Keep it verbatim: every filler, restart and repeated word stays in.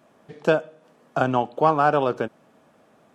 En el qual ara la tenim.